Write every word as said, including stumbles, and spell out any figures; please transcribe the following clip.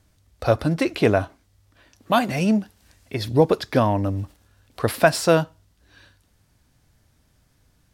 Perpendicular. My name is Robert Garnham, Professor